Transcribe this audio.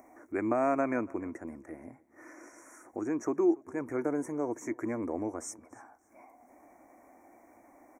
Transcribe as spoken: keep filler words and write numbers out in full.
웬만하면 보는 편인데 어젠 저도 그냥 별다른 생각 없이 그냥 넘어갔습니다.